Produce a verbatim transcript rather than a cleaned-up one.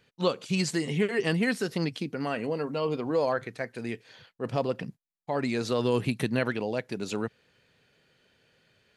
look, he's the here, and here's the thing to keep in mind. You want to know who the real architect of the Republican Party is, although he could never get elected as a